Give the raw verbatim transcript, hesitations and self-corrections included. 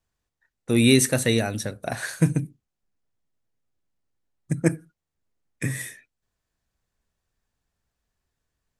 तो ये इसका सही आंसर था।